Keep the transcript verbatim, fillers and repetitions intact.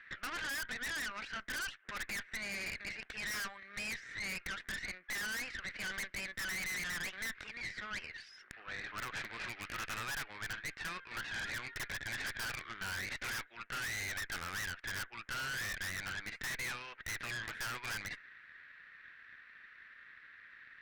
Vamos a hablar primero de vosotros, porque hace ni siquiera un mes eh, que os presentáis oficialmente en Talavera de la Reina. ¿Quiénes sois? Pues bueno, somos un Cultura Talavera, como bien has dicho, una asociación que pretende sacar la historia oculta de, de Talavera, historia oculta de leyendas de misterio, de todo lo relacionado con el misterio.